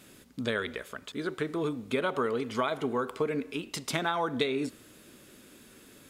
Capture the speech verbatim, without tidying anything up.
Very different. These are people who get up early, drive to work, put in eight to ten hour days.